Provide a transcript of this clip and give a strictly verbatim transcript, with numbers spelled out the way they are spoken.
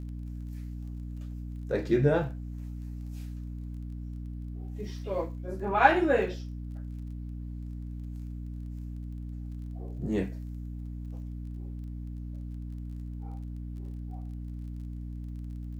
Таки да. Ты что, разговариваешь? Нет.